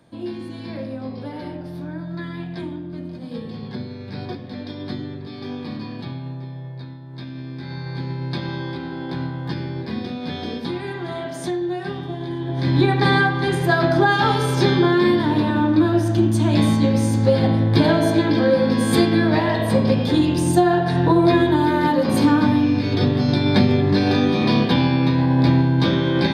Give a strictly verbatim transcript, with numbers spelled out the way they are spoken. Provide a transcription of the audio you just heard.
Easier, you're back for my empathy. Your lips are moving, your mouth is so close to mine. I almost can taste your spit. Pilsner brew and cigarettes. If it keeps up, we'll run out of time.